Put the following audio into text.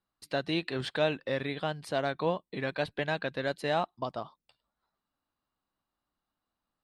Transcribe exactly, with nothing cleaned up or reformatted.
Telebistatik euskal herrigintzarako irakaspenak ateratzea bata.